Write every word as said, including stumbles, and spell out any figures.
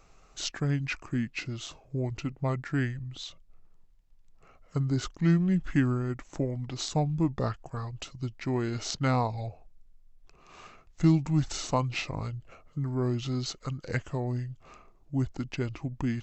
Strange creatures haunted my dreams, and this gloomy period formed a sombre background to the joyous now, filled with sunshine and roses and echoing with the gentle beat